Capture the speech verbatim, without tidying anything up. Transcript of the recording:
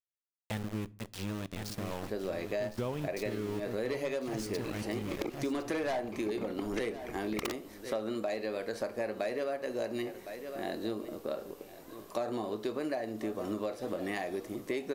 and with agility. So going to त्यो मात्रै राजनीति हो भन्नु हुँदैन हामीले चाहिँ सदन बाहिरबाट सरकार बाहिरबाट गर्ने जो कर्म हो त्यो पनि राजनीति भन्नुपर्छ भन्ने आएको थिए त्यही